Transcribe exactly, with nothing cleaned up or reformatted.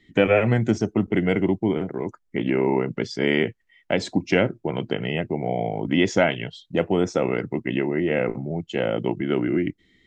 Literalmente ese fue el primer grupo de rock que yo empecé a escuchar cuando tenía como diez años. Ya puedes saber, porque yo veía mucha W W E.